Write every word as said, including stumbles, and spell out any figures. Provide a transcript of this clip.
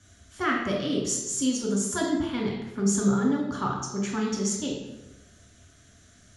Fact that apes, seized with a sudden panic from some unknown cause, were trying to escape.